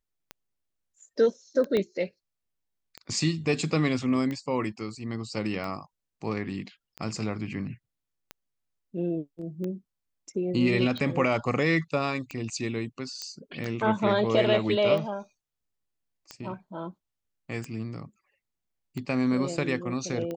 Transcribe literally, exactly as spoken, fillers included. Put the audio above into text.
Tú, tú fuiste. Sí, de hecho también es uno de mis favoritos y me gustaría poder ir al Salar de Uyuni. Mm, ujú. Sí, es Ir en muy la chévere. temporada correcta, en que el cielo y pues el Ajá, reflejo que del agüita, refleja. sí, Ajá, es lindo. Y también me se ve gustaría muy conocer increíble.